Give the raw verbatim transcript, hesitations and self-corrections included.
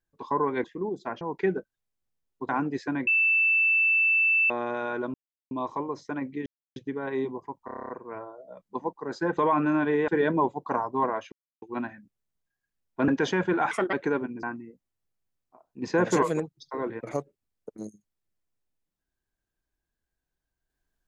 التخرج الفلوس عشان كده. كنت عندي سنة لما اخلص سنة الجيش دي بقى ايه بفكر بفكر اسافر. طبعا انا ليا يا اما بفكر ادور على شغلانه هنا. فانت شايف الاحسن كده بالنسبه يعني نسافر ولا نشتغل هنا؟ تحط